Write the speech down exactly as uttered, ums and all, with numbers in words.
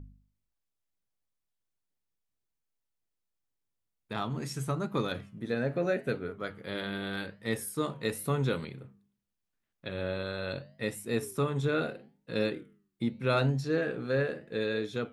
Ya ama işte sana kolay. Bilene kolay tabii. Bak eee Eston, Estonca mıydı? Eee Es Estonca, eee İbranice ve eee Japonca